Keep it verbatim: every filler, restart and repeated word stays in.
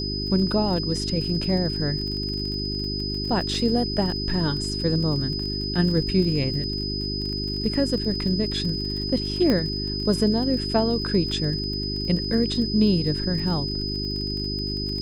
when God was taking care of her. But she let that pass for the moment, unrepudiated, because of her conviction that here was another fellow creature in urgent need of her help.